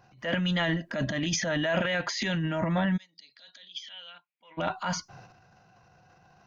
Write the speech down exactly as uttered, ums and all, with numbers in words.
El terminal cataliza la reacción normalmente catalizada por la asparasa.